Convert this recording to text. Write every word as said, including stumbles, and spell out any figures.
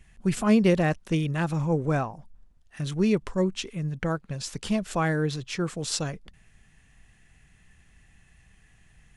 We find it at the Navajo Well. As we approach in the darkness, the campfire is a cheerful sight.